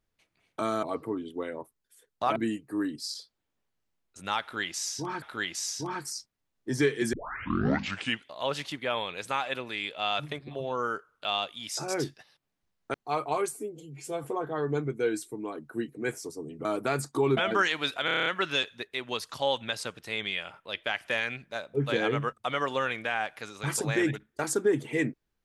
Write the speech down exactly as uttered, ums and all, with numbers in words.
Uh, I'd probably just way off. That'd be Greece. It's not Greece. What? Greece. What? Is it? Is it? I'll let you keep. I'll let you keep going. It's not Italy. Uh, think more uh east. Oh. I, I was thinking because I feel like I remember those from like Greek myths or something. But uh, that's gotta remember be... it was. I remember that it was called Mesopotamia, like back then. That okay. like, I remember. I remember learning that because it's like that's the land. Big, that's a big hint.